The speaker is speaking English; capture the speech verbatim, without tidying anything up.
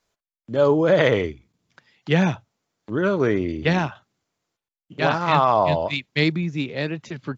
No way. Yeah. Really? Yeah. Yeah. Wow. And, and the, maybe the edited for